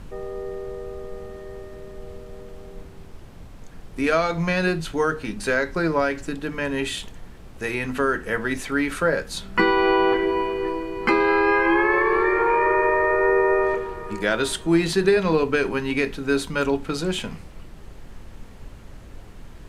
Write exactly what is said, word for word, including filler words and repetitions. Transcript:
The augmenteds work exactly like the diminished. They invert every three frets. You got to squeeze it in a little bit when you get to this middle position.